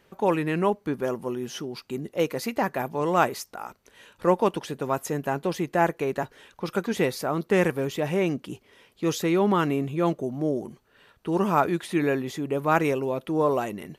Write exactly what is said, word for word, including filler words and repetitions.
pakollinen oppivelvollisuuskin, eikä sitäkään voi laistaa. Rokotukset ovat sentään tosi tärkeitä, koska kyseessä on terveys ja henki, jos ei oma, niin jonkun muun. Turhaa yksilöllisyyden varjelua tuollainen.